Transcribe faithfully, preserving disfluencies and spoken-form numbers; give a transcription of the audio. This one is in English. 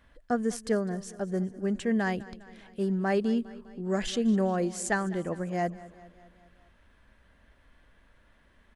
of the stillness of the winter night, a mighty, rushing noise sounded overhead.